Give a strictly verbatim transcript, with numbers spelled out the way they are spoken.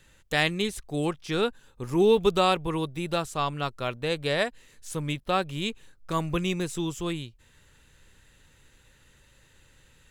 Tennis court च रोह्‌बदार बरोधी दा सामना करदे गै स्मिता गी कंबनी मसूस होई।